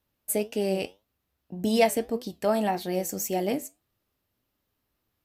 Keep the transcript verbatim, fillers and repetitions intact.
Sé que vi hace poquito en las redes sociales